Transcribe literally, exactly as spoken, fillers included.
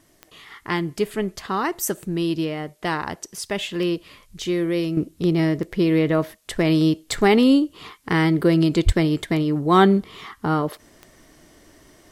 and different types of media that, especially during, you know, the period of twenty twenty and going into twenty twenty-one, uh,